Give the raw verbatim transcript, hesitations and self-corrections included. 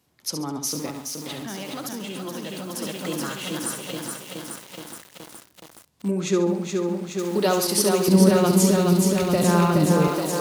co má na sobě. A jak moc můžeš mluvit o tom, co ty máš? Můžu, můžu, můžu. Události jsou jedinou relací, která